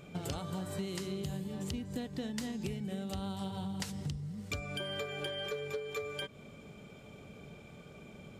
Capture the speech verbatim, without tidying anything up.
රහසේ අය සිතට නැගෙනවා